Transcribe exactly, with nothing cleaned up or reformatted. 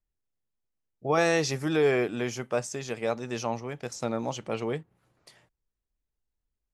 Ouais, j'ai vu le, le jeu passer, j'ai regardé des gens jouer. Personnellement, j'ai pas joué.